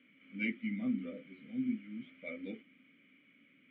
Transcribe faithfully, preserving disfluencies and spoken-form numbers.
Lake Imandra is only used by local